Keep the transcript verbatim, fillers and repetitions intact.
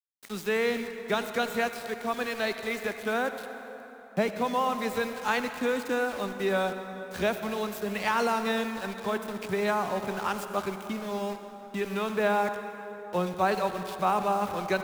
zu sehen. Ganz, ganz herzlich willkommen in der Ecclesia Church. Hey, come on, wir sind eine Kirche und wir treffen uns in Erlangen, in Kreuz und Quer, auch in Ansbach im Kino, hier in Nürnberg und bald auch in Schwabach und ganz